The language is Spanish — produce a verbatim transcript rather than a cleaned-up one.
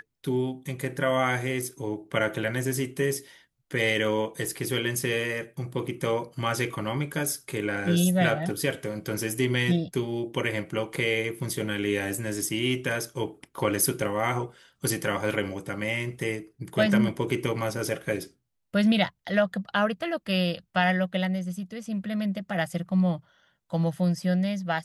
tú en qué trabajes o para qué la necesites, pero es que suelen ser un poquito más económicas que Sí, las ¿verdad? laptops, ¿cierto? Entonces dime Sí. tú, por ejemplo, qué funcionalidades necesitas o cuál es tu trabajo o si trabajas remotamente. Pues Cuéntame un poquito más acerca de eso. Pues mira, lo que ahorita lo que para lo que la necesito es simplemente para hacer como como funciones básicas